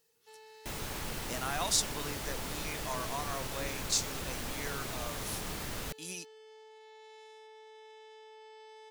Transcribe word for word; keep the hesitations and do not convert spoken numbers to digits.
And I also believe that we are on our way to a year of e